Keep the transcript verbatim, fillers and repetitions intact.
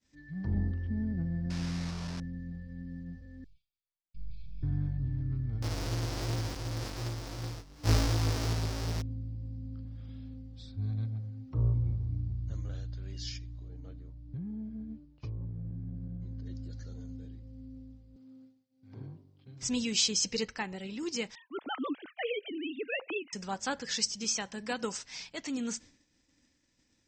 Nem lehet vészsikoly nagyobb, mint egyetlen emberi. Смеющиеся перед камерой люди двадцатых-шестидесятых годов. Это не настоящий